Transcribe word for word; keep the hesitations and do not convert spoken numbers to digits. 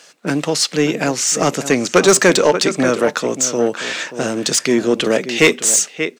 and possibly else other things. But just go to Optic Nerve Records or um, just Google Direct Hits.